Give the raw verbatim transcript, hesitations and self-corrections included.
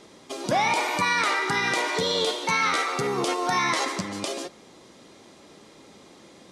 Bersama kita kuat.